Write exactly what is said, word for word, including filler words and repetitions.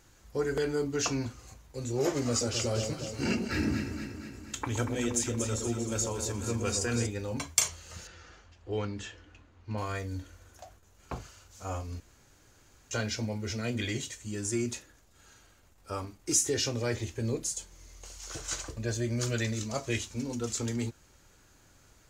Heute werden wir ein bisschen unsere Hobelmesser schleifen. Ich habe mir jetzt hier mal das Hobelmesser aus dem fünfer Stanley genommen und mein ähm, Stein schon mal ein bisschen eingelegt. Wie ihr seht, ähm, ist der schon reichlich benutzt und deswegen müssen wir den eben abrichten. Und dazu nehme ich